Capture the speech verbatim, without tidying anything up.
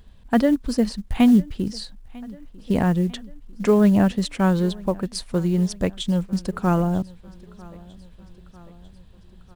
I don't possess a penny piece," he added, drawing out his trousers pockets for the inspection of Mister Carlyle.